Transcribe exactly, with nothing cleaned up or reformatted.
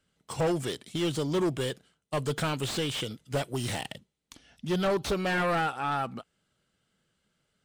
COVID. Here's a little bit of the conversation that we had. You know, Tamara, um,